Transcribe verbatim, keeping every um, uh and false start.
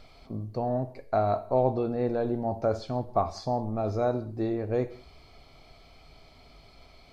donc à ordonner l'alimentation par sonde nasale des récepteurs